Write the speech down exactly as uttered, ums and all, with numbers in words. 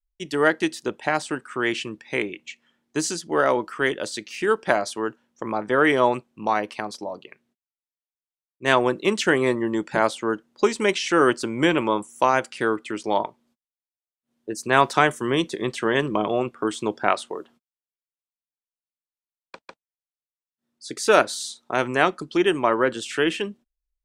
be directed to the password creation page. This is where I will create a secure password for my very own My Accounts login. Now, when entering in your new password, please make sure it's a minimum five characters long. It's now time for me to enter in my own personal password. Success! I have now completed my registration